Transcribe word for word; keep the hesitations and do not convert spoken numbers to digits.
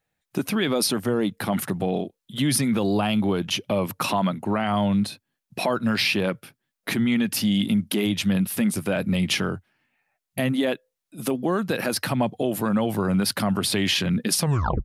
The three of us are very comfortable using the language of common ground, partnership, community engagement, things of that nature. And yet the word that has come up over and over in this conversation is something